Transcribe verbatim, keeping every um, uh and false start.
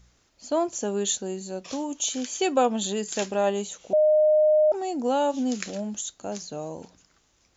Солнце вышло из-за тучи, все бомжи собрались в кучу. Самый главный бомж сказал: